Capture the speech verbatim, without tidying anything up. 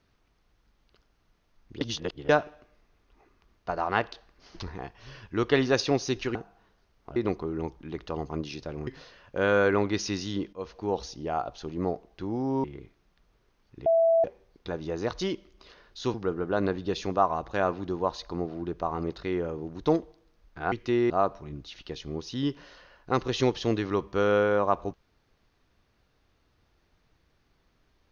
Bien, pas d'arnaque. Localisation sécurité. Et donc euh, lecteur d'empreintes digitales. Euh, langue et saisie, of course, il y a absolument tout. Les, les claviers AZERTY. Sauf blablabla, navigation barre. Après, à vous de voir comment vous voulez paramétrer euh, vos boutons. Hein, là, pour les notifications aussi. Impression option développeur. À propos.